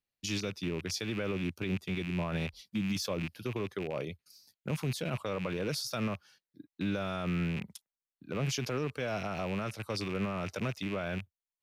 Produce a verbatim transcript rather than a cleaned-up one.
legislativo, che sia a livello di printing e di money, di, di soldi, tutto quello che vuoi, non funziona quella roba lì. Adesso stanno la, la Banca Centrale Europea ha un'altra cosa dove non ha un'alternativa, è